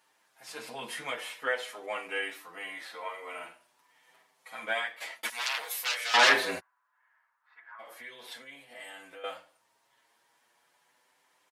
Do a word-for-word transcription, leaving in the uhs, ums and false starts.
That's just a little too much stress for one day for me, so I'm going to come back with fresh eyes and see how it feels to me, and uh,